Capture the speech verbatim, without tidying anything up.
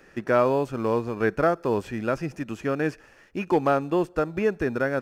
Los retratos y las instituciones y comandos también tendrán